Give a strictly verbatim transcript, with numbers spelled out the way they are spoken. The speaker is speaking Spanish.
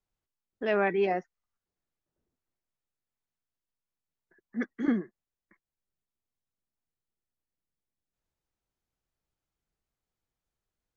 Le varías.